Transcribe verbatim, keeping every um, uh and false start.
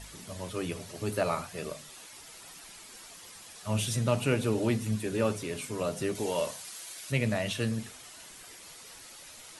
然后说以后不会再拉黑了。然后事情到这儿就我已经觉得要结束了，结果那个男生